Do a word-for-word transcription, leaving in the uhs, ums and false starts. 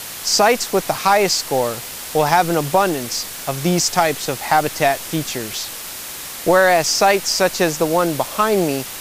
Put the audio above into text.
Sites with the highest score will have an abundance of these types of habitat features, whereas sites such as the one behind me